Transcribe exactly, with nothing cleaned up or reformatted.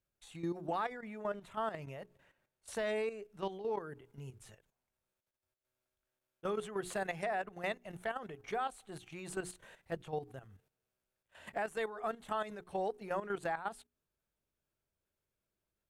you, why are you untying it? Say, the Lord needs it. Those who were sent ahead went and found it, just as Jesus had told them. As they were untying the colt, the owners asked,